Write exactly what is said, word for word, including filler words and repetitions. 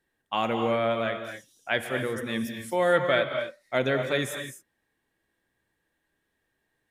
Ottawa, like I've heard those names before, but are there places